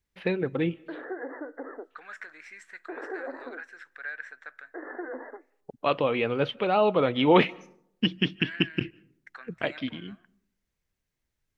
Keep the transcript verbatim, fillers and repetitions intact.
Hacerle por ahí. ¿Cómo es que lo hiciste? ¿Cómo es que lograste superar esa etapa? Ah, todavía no lo he superado, pero aquí voy. Mm, con tiempo, Aquí. ¿no?